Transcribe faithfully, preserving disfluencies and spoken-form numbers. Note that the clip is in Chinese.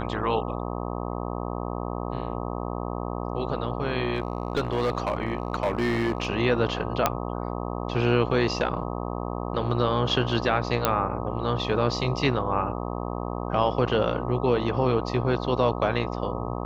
鸡肉吧。嗯，我可能会更多的考虑考虑职业的成长，就是会想能不能升职加薪啊，能不能学到新技能啊，然后或者如果以后有机会做到管理层，